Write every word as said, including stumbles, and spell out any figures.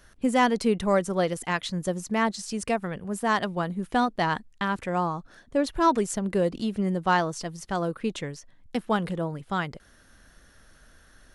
His attitude towards the latest actions of His Majesty's government was that of one who felt that, after all, there was probably some good even in the vilest of his fellow creatures, if one could only find it.